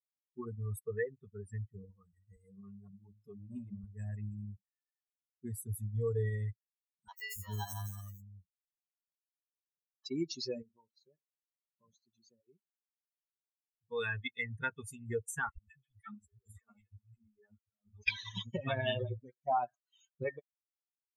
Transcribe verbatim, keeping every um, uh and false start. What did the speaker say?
Oppure nello spavento, per esempio, è una butto lì, magari questo signore... Sì, ci sei forse? Forse ci sei? Poi è entrato singhiozzando. eh, l'hai beccato.